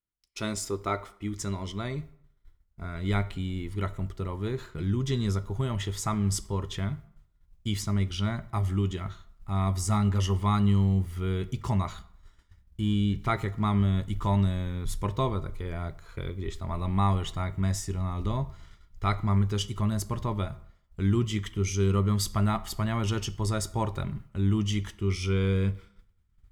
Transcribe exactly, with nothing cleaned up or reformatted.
często tak w piłce nożnej, jak i w grach komputerowych, ludzie nie zakochują się w samym sporcie i w samej grze, a w ludziach, a w zaangażowaniu, w ikonach. I tak jak mamy ikony sportowe, takie jak gdzieś tam Adam Małysz, tak, Messi, Ronaldo, tak mamy też ikony sportowe. Ludzi, którzy robią wspania- wspaniałe rzeczy poza sportem. Ludzi, którzy